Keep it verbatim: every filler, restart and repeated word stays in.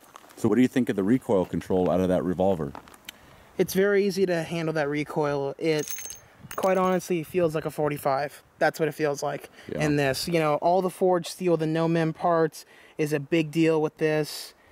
So what do you think of the recoil control out of that revolver? It's very easy to handle that recoil. It quite honestly feels like a forty-five. That's what it feels like yeah. in this. You know, all the forged steel, the no-mem parts is a big deal with this.